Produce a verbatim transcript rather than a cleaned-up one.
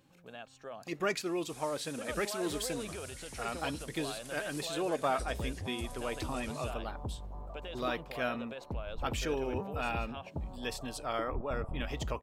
without strife. It breaks the rules of horror cinema. It breaks the rules of really cinema. Good. It's a treat um, to and because and, and this is all about, I think, the, the way time overlaps. Like um, I'm sure um, listeners are aware of, you know, Hitchcock